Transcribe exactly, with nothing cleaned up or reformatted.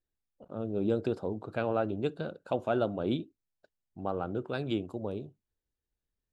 người dân tiêu thụ Coca-Cola nhiều nhất á, không phải là Mỹ mà là nước láng giềng của Mỹ.